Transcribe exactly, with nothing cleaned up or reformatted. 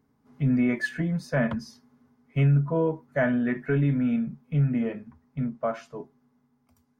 In the extreme sense, Hindko can literally mean "Indian" in Pashto.